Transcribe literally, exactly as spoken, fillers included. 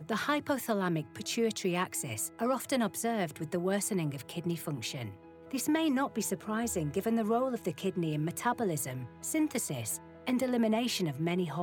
The hypothalamic pituitary axis are often observed with the worsening of kidney function. This may not be surprising given the role of the kidney in metabolism, synthesis, and elimination of many hormones.